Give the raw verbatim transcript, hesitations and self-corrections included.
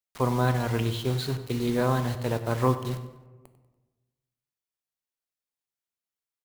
formar a religiosos que llegaban hasta la parroquia.